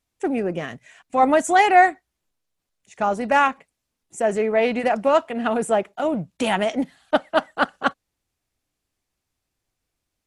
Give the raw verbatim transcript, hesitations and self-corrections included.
from you again. Four months later, she calls me back, says, are you ready to do that book? And I was like, oh, damn it.